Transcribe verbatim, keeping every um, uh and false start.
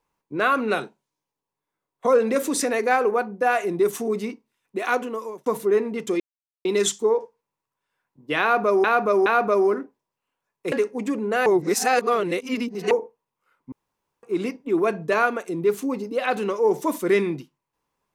namnal hol ndefu Sénégal wadda e ndefuuji ɗe aduna o fof rendi to UNESCO jaabawol e ujunnaje wisagonde ɗiɗi e liɗɗi waddama e ndefuuji ɗi aduna o fof rendi